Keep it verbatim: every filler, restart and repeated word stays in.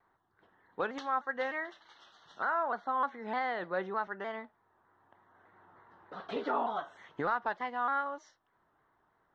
What did you want for dinner? Oh, it's all off your head. What did you want for dinner? Potatoes! You want potatoes?